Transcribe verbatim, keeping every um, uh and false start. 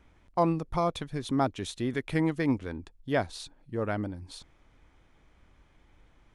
On the part of His Majesty the King of England, yes, Your Eminence.